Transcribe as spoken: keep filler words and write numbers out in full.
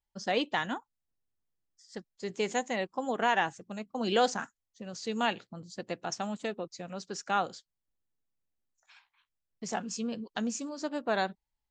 rosadita, ¿no? Se, se empieza a tener como rara, se pone como hilosa, si no estoy mal, cuando se te pasa mucho de cocción los pescados. Pues a mí sí me, a mí sí me gusta preparar